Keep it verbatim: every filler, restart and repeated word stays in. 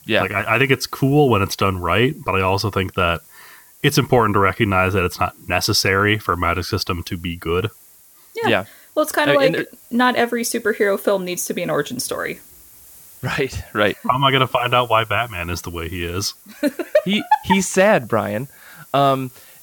Yeah. Like, I, I think it's cool when it's done right, but I also think that it's important to recognize that it's not necessary for a magic system to be good. Yeah. yeah. Well, it's kind of I mean, like it, not every superhero film needs to be an origin story. Right, right. How am I going to find out why Batman is the way he is? he He's sad, Brian. Um,